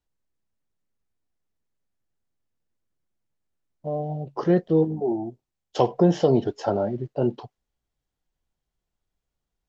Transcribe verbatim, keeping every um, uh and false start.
어, 그래도 접근성이 좋잖아. 일단 독,